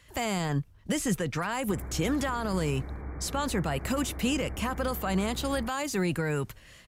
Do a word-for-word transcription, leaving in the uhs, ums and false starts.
Fan. This is The Drive with Tim Donnelly, sponsored by Coach Pete at Capital Financial Advisory Group.